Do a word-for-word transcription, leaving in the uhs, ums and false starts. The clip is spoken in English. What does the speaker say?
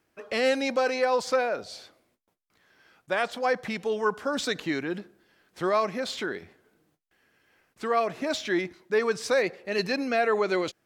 anybody else says. That's why people were persecuted throughout history. Throughout history, they would say, and it didn't matter whether it was